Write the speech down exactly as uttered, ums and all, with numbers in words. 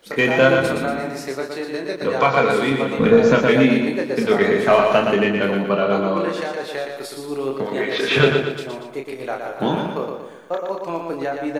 ¿Qué tal? Los pájaros vivos, bueno, esa peli siento que está bastante lenta como para verla ahora. Como que yo... ¿Cómo?